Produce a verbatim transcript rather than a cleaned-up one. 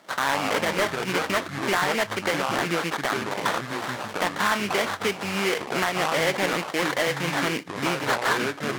rein oder noch, noch kleiner zu denken an die Distanz. Da kamen Gäste, die meine Eltern und Großeltern schon wieder kannten.